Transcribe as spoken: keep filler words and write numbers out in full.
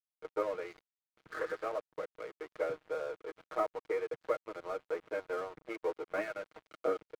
ability to develop quickly because uh, it's complicated equipment unless they send their own people to man it. So